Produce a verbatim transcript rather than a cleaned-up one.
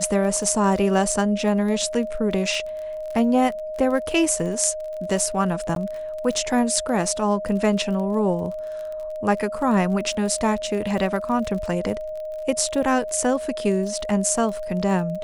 Is there a society less ungenerously prudish? And yet there were cases, this one of them, which transgressed all conventional rule. Like a crime which no statute had ever contemplated, it stood out self-accused and self-condemned.